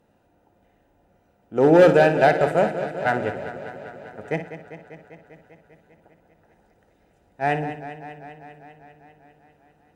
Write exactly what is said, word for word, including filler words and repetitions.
lower than that of a ramjet. Okay. And